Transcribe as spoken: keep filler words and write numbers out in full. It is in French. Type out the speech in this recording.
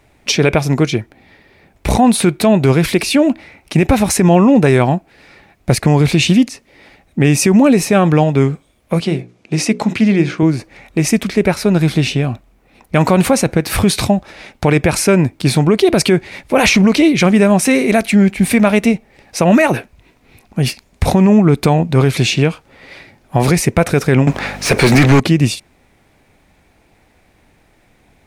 chez la personne coachée. Prendre ce temps de réflexion, qui n'est pas forcément long d'ailleurs, hein, parce qu'on réfléchit vite, mais c'est au moins laisser un blanc de « Ok, laisser compiler les choses, laisser toutes les personnes réfléchir ». Et encore une fois, ça peut être frustrant pour les personnes qui sont bloquées, parce que voilà, je suis bloqué, j'ai envie d'avancer, et là tu me, tu me fais m'arrêter. Ça m'emmerde. Oui, prenons le temps de réfléchir. En vrai, c'est pas très très long, ça peut se débloquer des